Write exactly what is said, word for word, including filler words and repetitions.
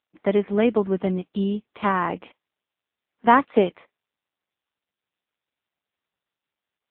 that is labeled with an E tag. That's it.